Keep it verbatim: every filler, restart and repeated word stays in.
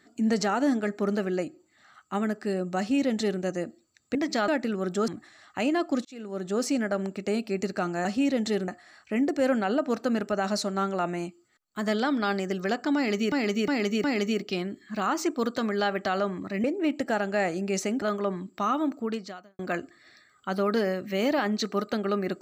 இந்த ஜாதகங்கள் பொருந்தவில்லை. அவனுக்கு பகீர் என்று இருந்தது. பின்ன ஜாதகத்தில் ஒரு ஜோசி ஐநாக்குறிச்சியில் ஒரு ஜோசியனிடம் கிட்டேயே கேட்டிருக்காங்க. பகீர் என்று இருந்த ரெண்டு பேரும் நல்ல பொருத்தம் இருப்பதாக சொன்னாங்களாமே. அதெல்லாம் நான் இதில் விளக்கமாக எழுதி எழுதி எழுதி எழுதியிருக்கேன். ராசி பொருத்தம் இல்லாவிட்டாலும் ரெண்டு வீட்டுக்காரங்க இங்கே செங்கங்களும் பாவம் கூடி ஜாதகங்கள், அதோடு வேறு அஞ்சு பொருத்தங்களும் இருக்கும்.